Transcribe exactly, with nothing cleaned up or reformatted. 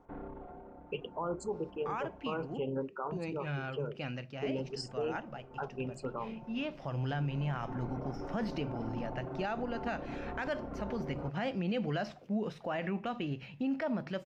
It also became the RP first root general council of the root के अंदर क्या है x to the power R by x to the power. ये formula मैंने आप लोगों को फर्स्ट डे बोल दिया था। क्या बोला था? अगर सपोज देखो भाई, मैंने बोला स्क्वायर रूट ऑफ ए, इनका मतलब